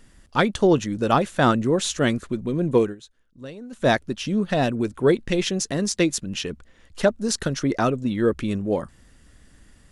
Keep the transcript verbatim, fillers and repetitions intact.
I told you that I found your strength with women voters lay in the fact that you had, with great patience and statesmanship, kept this country out of the European war.